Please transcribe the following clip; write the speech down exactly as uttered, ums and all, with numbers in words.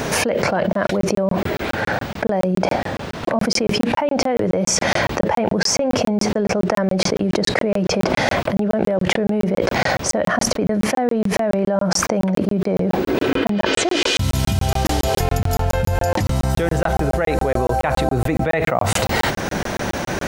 flick like that with your blade. Obviously, if you paint over this, the paint will sink into the little damage that you've just created and you won't be able to remove it. So it has to be the very, very last thing that you do. And that's it. Join us after the break where we'll catch up with Vic Bearcroft.